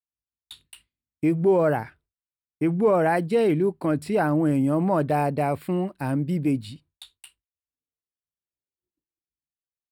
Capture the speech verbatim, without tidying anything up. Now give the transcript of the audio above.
Igbó-ọrà Igbó-ọrà jẹ́ ìlú kan tí àwọn èèyàn mọ̀ dáadáa fún à ń bíbejì.